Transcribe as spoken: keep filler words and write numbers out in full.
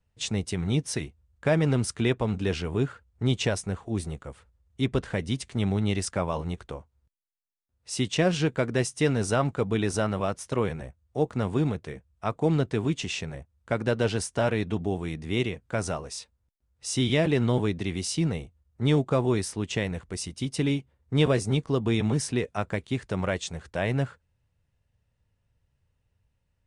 темницей, каменным склепом для живых, нечастных узников, и подходить к нему не рисковал никто. Сейчас же, когда стены замка были заново отстроены, окна вымыты, а комнаты вычищены, когда даже старые дубовые двери, казалось, сияли новой древесиной, ни у кого из случайных посетителей не возникло бы и мысли о каких-то мрачных тайнах,